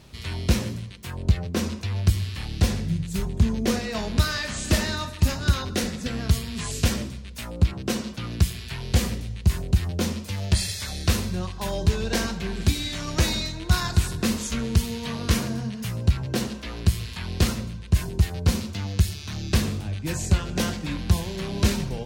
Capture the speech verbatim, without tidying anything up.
Yes, I'm not the